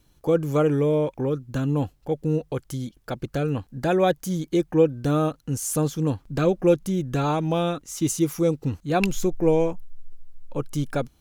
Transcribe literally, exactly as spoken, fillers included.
Côte d'Ivoire lɔ klɔde dan nɔ kɔkun ɔti capital nɔ. Da lɔ ati e klɔde dan nsansu nɔ. Da wo klɔ ti da ma siesie fue nkun. Yam so klɔ ɔti cap